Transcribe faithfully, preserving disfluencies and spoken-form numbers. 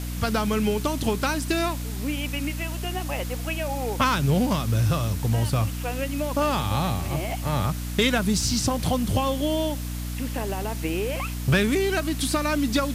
Madame, le montant, trop tard, cette heure? Oui, mais je vais vous donner un moyen, débrouillez-vous. Ah non, ah, ben, euh, comment ça? Ah, ah, ah, ah. Et il avait six cent trente-trois euros. Tout ça là, l'avait? Ben oui, il avait tout ça là, midi à